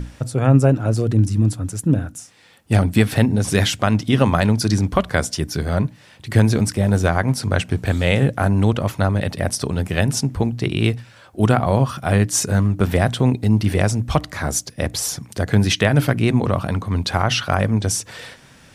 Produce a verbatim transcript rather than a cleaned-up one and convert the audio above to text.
zu hören sein, also dem siebenundzwanzigsten März. Ja, und wir fänden es sehr spannend, Ihre Meinung zu diesem Podcast hier zu hören. Die können Sie uns gerne sagen, zum Beispiel per Mail an notaufnahme at ärzte ohne grenzen punkt de oder auch als ähm, Bewertung in diversen Podcast-Apps. Da können Sie Sterne vergeben oder auch einen Kommentar schreiben. Das